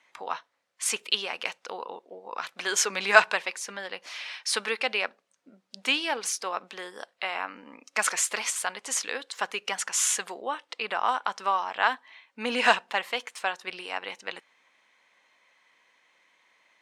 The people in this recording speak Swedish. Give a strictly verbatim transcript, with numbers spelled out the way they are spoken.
på sitt eget och, och, och att bli så miljöperfekt som möjligt, så brukar det dels då bli eh, ganska stressande till slut, för att det är ganska svårt idag att vara miljöperfekt för att vi lever i ett väldigt